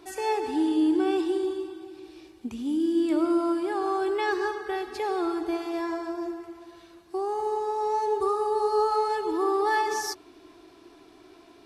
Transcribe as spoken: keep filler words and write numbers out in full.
धीमहि धियो यो नः प्रचोदयात्। ॐ भूर्भुवः